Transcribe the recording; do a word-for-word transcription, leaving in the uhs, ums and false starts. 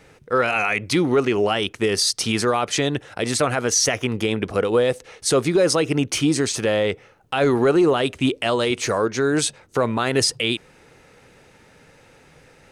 or uh, I do really like this teaser option. I just don't have a second game to put it with. So if you guys like any teasers today, I really like the L A Chargers from minus eight.